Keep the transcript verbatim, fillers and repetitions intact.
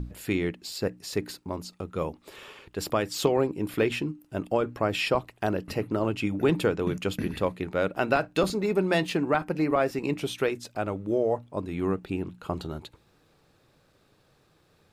feared six months ago. Despite soaring inflation, an oil price shock and a technology winter that we've just been talking about. And that doesn't even mention rapidly rising interest rates and a war on the European continent.